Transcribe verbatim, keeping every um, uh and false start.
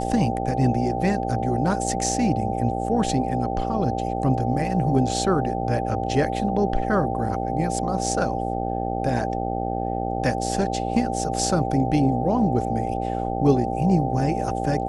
think that in the event of your not succeeding in forcing an apology from the man who inserted that objectionable paragraph against myself, that that such hints of something being wrong with me will in any way affect